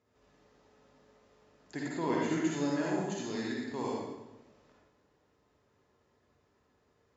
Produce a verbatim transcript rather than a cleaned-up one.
Ты кто, чучело мяучело или кто?